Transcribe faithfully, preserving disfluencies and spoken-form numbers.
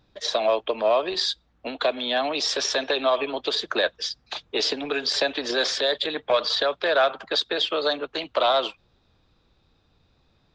são automóveis, um caminhão e sessenta e nove motocicletas. Esse número de cento e dezessete ele pode ser alterado porque as pessoas ainda têm prazo